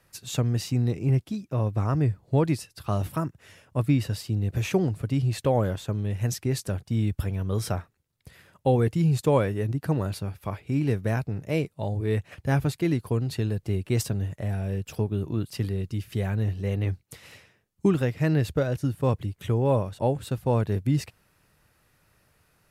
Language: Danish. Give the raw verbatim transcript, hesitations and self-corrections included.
som med sin energi og varme hurtigt træder frem og viser sin passion for de historier, som hans gæster de bringer med sig. Og de historier, ja, de kommer altså fra hele verden af, og øh, der er forskellige grunde til, at øh, gæsterne er øh, trukket ud til øh, de fjerne lande. Ulrik, han spørger altid for at blive klogere, og så for at øh, vi skal